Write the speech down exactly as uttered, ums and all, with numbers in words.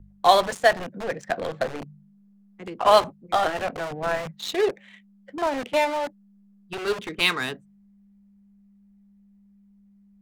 all of a sudden, ooh, I just got a little fuzzy. I did. Oh, oh, I don't know why. Shoot. Come on, camera. You moved your camera.